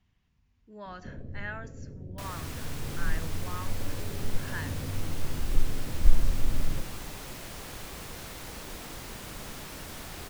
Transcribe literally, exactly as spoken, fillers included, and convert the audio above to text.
What else would I want to have?